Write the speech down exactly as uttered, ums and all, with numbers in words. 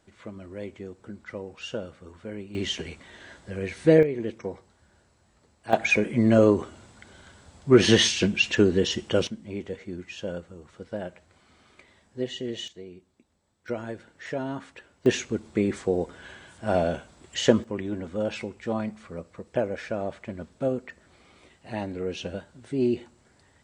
from a radio control servo very easily. There is very little, absolutely no resistance to this. It doesn't need a huge servo for that. This is the drive shaft. This would be for a simple universal joint for a propeller shaft in a boat, and there is a V